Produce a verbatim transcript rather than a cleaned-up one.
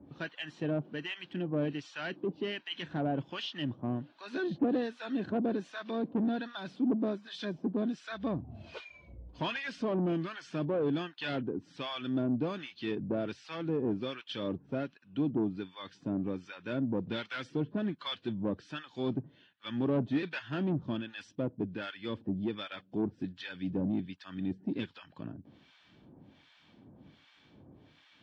بخواد انصراف بده میتونه وارد سایت بشه، بگه خبر خوش نمیخوام. گزارشگر اعزامی خبر سبا کنار مسئول بازنشستگان سبا. خانه سالمندان سبا اعلام کرد سالمندانی که در سال هزار و چهارصد دو دوز واکسن را زدند با در دست داشتن کارت واکسن خود و مراجعه به همین خانه نسبت به دریافت یک ورق قرص جویدنی ویتامین سی اقدام کنند.